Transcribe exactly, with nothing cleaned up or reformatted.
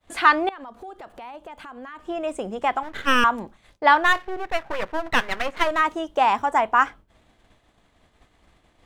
ฉันเนี่ยมาพูดกับแกให้แกทำหน้าที่ในสิ่งที่แกต้องทำแล้วหน้าที่ที่ไปคุยกับผู้กำกับเนี่ยไม่ใช่หน้าที่แกเข้าใจปะ